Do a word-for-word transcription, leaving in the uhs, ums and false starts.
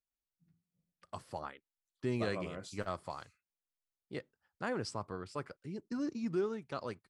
a fine. Didn't get a game. He got a fine. Yeah, not even a slap on the wrist. Like he, he literally got like